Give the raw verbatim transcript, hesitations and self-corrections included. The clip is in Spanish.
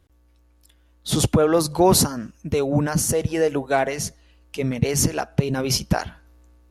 Sus pueblos gozan de una serie de lugares que merece la pena visitar.